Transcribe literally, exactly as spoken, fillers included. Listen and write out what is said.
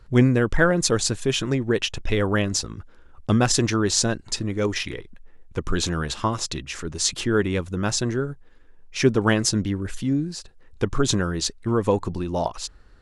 When their parents are sufficiently rich to pay a ransom, a messenger is sent to negotiate. The prisoner is hostage for the security of the messenger. Should the ransom be refused, the prisoner is irrevocably lost.